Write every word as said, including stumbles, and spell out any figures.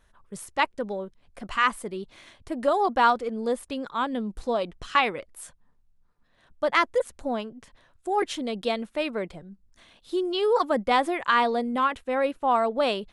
respectable capacity to go about enlisting unemployed pirates. But at this point, fortune again favored him. He knew of a desert island not very far away